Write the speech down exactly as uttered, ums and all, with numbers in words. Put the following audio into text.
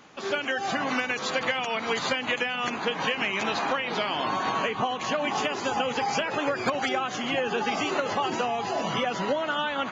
Just under two minutes to go, and we send you down to Jimmy in the spray zone. Hey, Paul, Joey Chestnut knows exactly where Kobayashi is as he's eating those hot dogs. He has one eye on